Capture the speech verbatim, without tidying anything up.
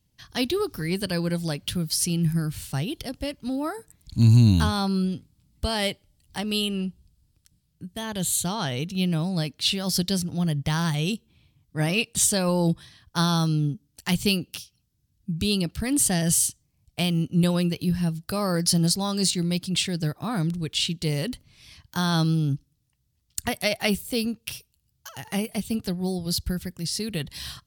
I do agree that I would have liked to have seen her fight a bit more. Mm-hmm. Um, but, I mean, that aside, you know, like, she also doesn't want to die, right? So, um, I think being a princess and knowing that you have guards, and as long as you're making sure they're armed, which she did, um, I, I, I think... I, I think the role was perfectly suited.